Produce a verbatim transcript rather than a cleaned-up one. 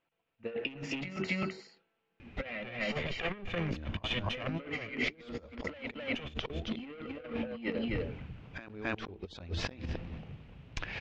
The Institute's brand something just year, year, year, year, and we all talk the same thing.